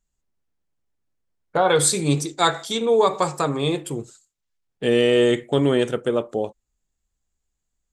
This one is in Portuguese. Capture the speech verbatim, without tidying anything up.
Cara, é o seguinte, aqui no apartamento, é, quando entra pela porta